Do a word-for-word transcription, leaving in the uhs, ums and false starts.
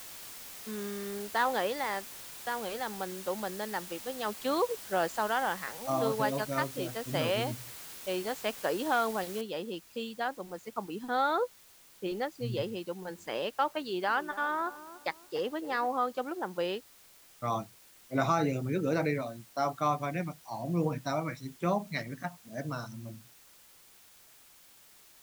Ừm, tao nghĩ là tao nghĩ là mình tụi mình nên làm việc với nhau trước, rồi sau đó rồi hẵng Ờ, đưa OK, qua cho OK, khách OK, thì nó cũng được, cũng sẽ được. thì nó sẽ kỹ hơn, và như vậy thì khi đó tụi mình sẽ không bị hớ. Thì nó như vậy Ừm. thì tụi mình sẽ có cái gì đó nó chặt chẽ với nhau hơn trong lúc làm việc. Rồi, vậy là thôi giờ mày cứ gửi tao đi rồi tao coi coi nếu mà ổn luôn thì tao với mày sẽ chốt ngày với khách để mà mình